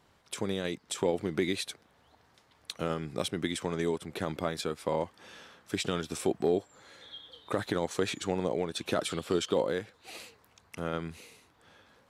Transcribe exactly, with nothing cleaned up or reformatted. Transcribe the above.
twenty-eight twelve, my biggest. Um, that's my biggest one of the autumn campaign so far. Fish known as the football. Cracking old fish. It's one that I wanted to catch when I first got here. Um,